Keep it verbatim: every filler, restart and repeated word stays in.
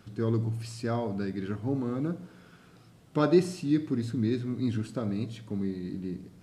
o teólogo oficial da Igreja Romana, padecia por isso mesmo, injustamente, como ele